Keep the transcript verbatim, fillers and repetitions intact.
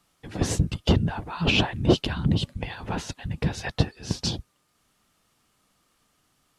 wissen die Kinder wahrscheinlich gar nicht mehr, was eine Kassette ist.